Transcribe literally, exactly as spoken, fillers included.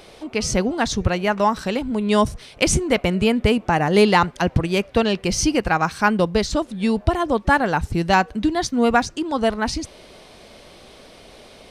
que según ha subrayado Ángeles Muñoz es independiente y paralela al proyecto en el que sigue trabajando Best of You para dotar a la ciudad de unas nuevas y modernas instalaciones.